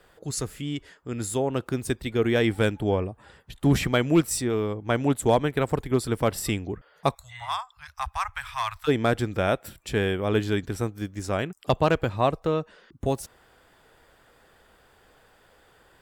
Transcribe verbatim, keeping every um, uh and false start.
cu să fii în zonă când se trigăruia eventul ăla. Și tu și mai mulți, mai mulți oameni, că era foarte greu să le faci singur. Acum apar pe hartă, imagine that, ce alegere interesantă de design, apare pe hartă, poți